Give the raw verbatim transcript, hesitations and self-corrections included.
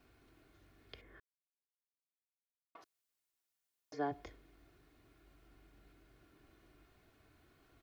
назад